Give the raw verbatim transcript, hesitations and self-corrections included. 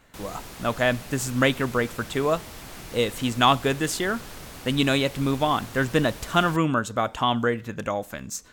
Tua. Okay, this is make or break for Tua. If he's not good this year, then you know you have to move on. There's been a ton of rumors about Tom Brady to the Dolphins.